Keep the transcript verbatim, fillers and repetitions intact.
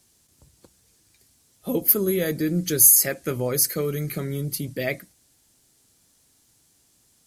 Hopefully I didn't just set the voice coding community back